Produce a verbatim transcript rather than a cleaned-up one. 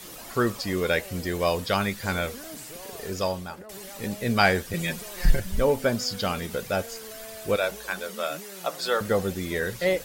prove to you what I can do, while Johnny kind of is all mouth, in, in my opinion. No offense to Johnny, but that's what I've kind of uh, observed over the years. Hey,